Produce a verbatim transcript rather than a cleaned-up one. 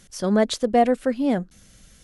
So much the better for him.